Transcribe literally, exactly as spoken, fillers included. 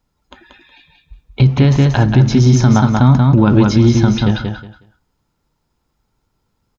Était-ce à Béthisy-Saint-Martin ou à Béthisy-Saint-Pierre?